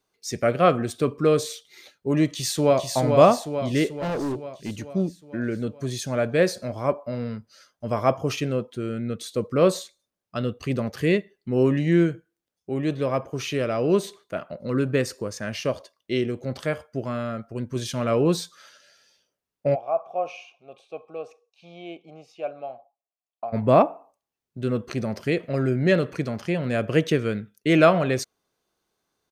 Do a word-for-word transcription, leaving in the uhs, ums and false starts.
c'est pas grave. Le stop loss, au lieu qu'il soit qu'il en soit, bas, soit, il est soit, en haut. Soit, et du coup, soit, le, notre soit, position à la baisse, on, ra- on, on va rapprocher notre, euh, notre stop loss à notre prix d'entrée, mais au lieu, au lieu de le rapprocher à la hausse, on, on le baisse, quoi. C'est un short. Et le contraire pour, un, pour une position à la hausse, on rapproche notre stop loss qui est initialement en bas de notre prix d'entrée, on le met à notre prix d'entrée, on est à break-even. Et là, on laisse